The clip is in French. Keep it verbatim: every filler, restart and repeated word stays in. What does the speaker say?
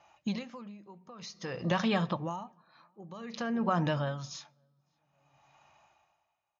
Il évolue au poste d'arrière droit aux Bolton Wanderers.